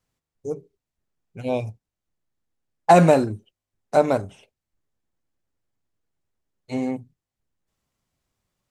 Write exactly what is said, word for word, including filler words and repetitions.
اه. امل. امل. مم.